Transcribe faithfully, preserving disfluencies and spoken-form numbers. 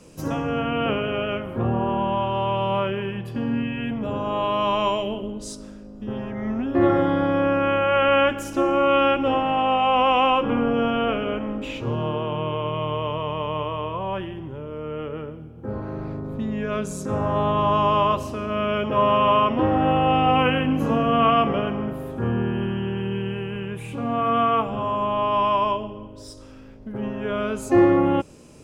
Weit hinaus im letzten Abendscheine, wir saßen am einsamen Fischerhaus, wir saßen